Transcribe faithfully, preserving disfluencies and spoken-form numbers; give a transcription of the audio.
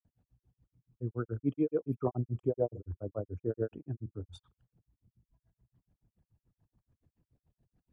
They were immediately drawn together by their shared interests.